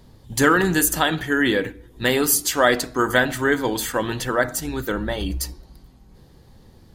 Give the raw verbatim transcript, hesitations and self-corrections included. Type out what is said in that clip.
During this time period, males try to prevent rivals from interacting with their mate.